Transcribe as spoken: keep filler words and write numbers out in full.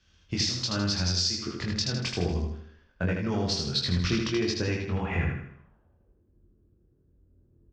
He sometimes has a secret contempt for them, and ignores them as completely as they ignore him.